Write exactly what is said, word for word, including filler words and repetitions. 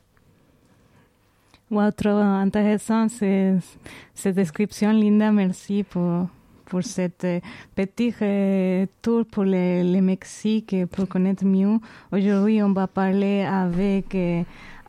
Wow, trop intéressant, c'est, cette description, Linda. Merci pour, pour cette euh, petit euh, tour pour le, le Mexique, pour connaître mieux. Aujourd'hui, on va parler avec euh,